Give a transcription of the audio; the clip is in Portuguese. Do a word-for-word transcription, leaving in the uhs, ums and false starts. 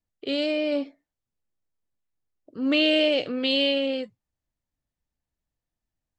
E me, me